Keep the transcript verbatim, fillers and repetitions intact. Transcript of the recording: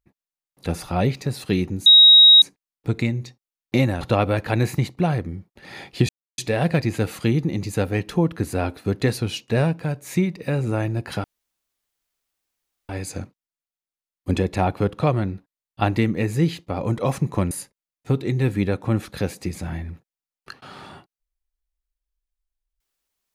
Das Reich des Friedens beginnt innerlich. Dabei kann es nicht bleiben. Je stärker dieser Frieden in dieser Welt totgesagt wird, desto stärker zieht er seine Kreise. Und der Tag wird kommen, an dem er sichtbar und offenkundig wird in der Wiederkunft Christi sein.